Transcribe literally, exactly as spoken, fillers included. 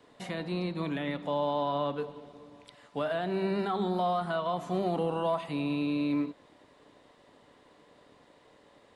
شديد العقاب وأن الله غفور رحيم